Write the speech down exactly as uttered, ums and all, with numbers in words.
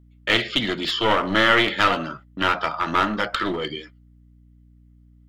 È il figlio di Suor Mary Helena, nata Amanda Krueger.